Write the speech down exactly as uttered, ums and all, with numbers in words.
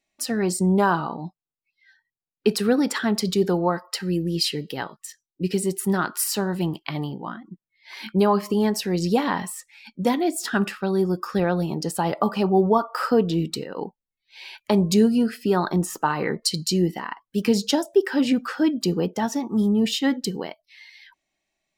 answer is no, it's really time to do the work to release your guilt because it's not serving anyone. Now, if the answer is yes, then it's time to really look clearly and decide, okay, well, what could you do? And do you feel inspired to do that? Because just because you could do it doesn't mean you should do it.